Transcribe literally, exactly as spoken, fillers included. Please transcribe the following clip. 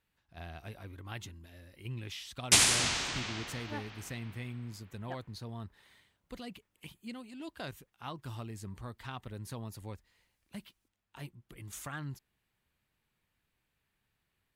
Uh, I, I would imagine uh, English, Scottish, Welsh, people would say the, the same things of the north yeah. and so on. But like, you know, you look at alcoholism per capita and so on and so forth. Like, I in France,